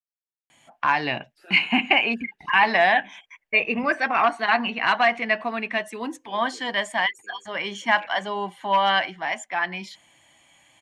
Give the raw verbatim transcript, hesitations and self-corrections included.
Alle. Ich alle. Äh, ich muss aber auch sagen, ich arbeite in der Kommunikationsbranche. Das heißt also, ich habe also vor, ich weiß gar nicht